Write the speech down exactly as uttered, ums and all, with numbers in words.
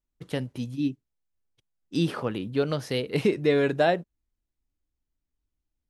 Chantilly. Híjole, yo no sé, de verdad,